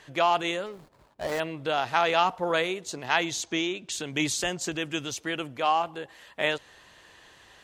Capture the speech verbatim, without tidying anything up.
God in and uh, how He operates and how He speaks, and be sensitive to the Spirit of God. As